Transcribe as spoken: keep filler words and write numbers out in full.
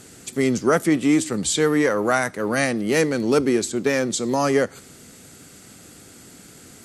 which means refugees from Syria, Iraq, Iran, Yemen, Libya, Sudan, Somalia,